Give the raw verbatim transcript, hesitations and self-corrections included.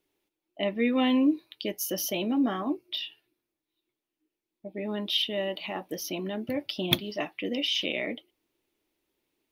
Everyone gets the same amount. Everyone should have the same number of candies after they're shared.